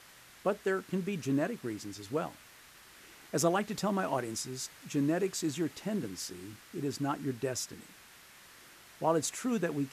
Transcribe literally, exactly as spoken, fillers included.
But there can be genetic reasons as well. As I like to tell my audiences, genetics is your tendency, it is not your destiny. While it's true that we